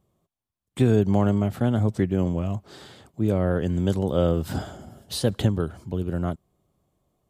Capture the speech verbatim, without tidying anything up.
Good morning, my friend. I hope you're doing well. We are in the middle of September, believe it or not.